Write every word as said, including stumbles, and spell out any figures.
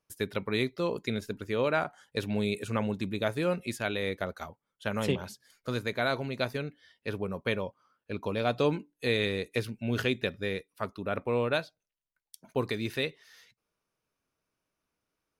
este otro proyecto tiene este precio ahora, es, muy, es una multiplicación y sale calcado. O sea, no hay sí. más. Entonces, de cara a la comunicación es bueno, pero el colega Tom eh, es muy hater de facturar por horas porque dice